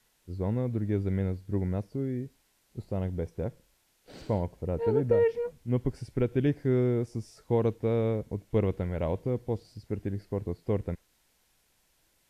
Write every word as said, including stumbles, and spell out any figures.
зона, другия замина с друго място и останах без тях. С по-малко приятели, да. Но пък се сприятелих а, с хората от първата ми работа, после се сприятелих с хората от втората ми.